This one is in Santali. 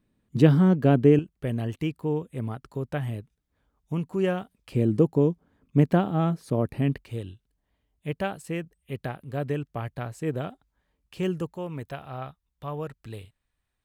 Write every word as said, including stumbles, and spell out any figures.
ᱡᱟᱦᱟᱸ ᱜᱟᱫᱮᱞ ᱯᱮᱱᱟᱞᱴᱤ ᱠᱚ ᱮᱢᱟᱫ ᱠᱚ ᱛᱟᱦᱮᱸᱫ ᱩᱱᱠᱩᱭᱟᱜ ᱠᱷᱮᱞ ᱫᱚᱠᱚ ᱢᱮᱛᱟᱜᱼᱟ ᱥᱚᱨᱴᱼᱦᱮᱱᱰ ᱠᱷᱮᱞ, ᱮᱴᱟᱜ ᱥᱮᱫ ᱮᱴᱟᱜ ᱜᱟᱫᱮᱞ ᱯᱟᱦᱴᱟ ᱥᱮᱫᱟᱜ ᱠᱷᱮᱞ ᱫᱚᱠᱚ ᱢᱮᱛᱟᱜᱼᱟ ᱯᱟᱣᱟᱨ ᱯᱞᱮ ᱾